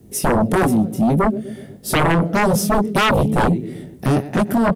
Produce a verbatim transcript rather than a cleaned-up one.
positive seront ensuite invités à accompagner